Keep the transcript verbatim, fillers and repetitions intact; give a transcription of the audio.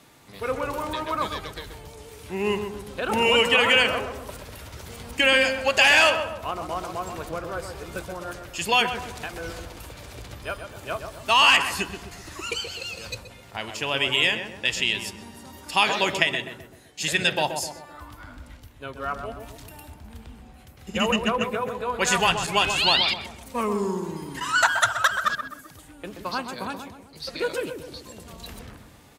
Bueno, bueno, bueno, bueno. Ooh. Hit him. Ooh, get her, get her. Get her. What the hell? On him, on him, on him. Like, where do I sit in the corner? She's low. Can't move. Yep, yep. Nice! Alright, we'll chill over here. There she is. Target located. She's in the box. No grapple. Going, going, going, going. Wait, she's one, she's one, she's one. Boom. Behind you, behind you.